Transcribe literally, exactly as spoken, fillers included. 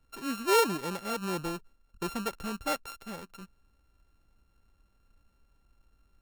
It is really an admirable, though somewhat complex character.